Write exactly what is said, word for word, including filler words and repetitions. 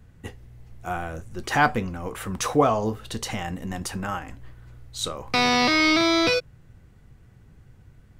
uh, the tapping note from twelve to ten and then to nine. So